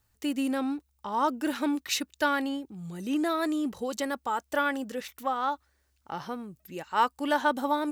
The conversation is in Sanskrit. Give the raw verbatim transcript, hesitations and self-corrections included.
प्रतिदिनम् आगृहं क्षिप्तानि मलिनानि भोजनपात्राणि दृष्ट्वा अहं व्याकुलः भवामि।